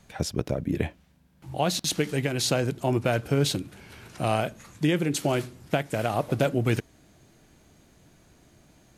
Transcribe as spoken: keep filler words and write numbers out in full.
حسب تعبيره. I suspect they're going to say that I'm a bad person. Uh, the evidence won't back that up, but that will be the